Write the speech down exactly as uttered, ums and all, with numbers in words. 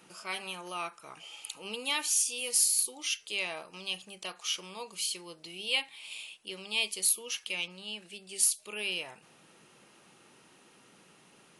Дыхание лака. У меня все сушки, у меня их не так уж и много, всего две. И у меня эти сушки, они в виде спрея.